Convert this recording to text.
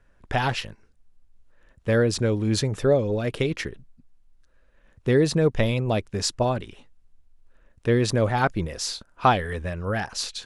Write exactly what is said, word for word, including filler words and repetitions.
passion. There is no losing throw like hatred. There is no pain like this body. There is no happiness higher than rest.